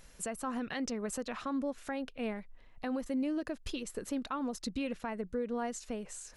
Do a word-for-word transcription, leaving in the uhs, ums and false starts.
as I saw him enter with such a humble, frank air, and with a new look of peace that seemed almost to beautify the brutalized face.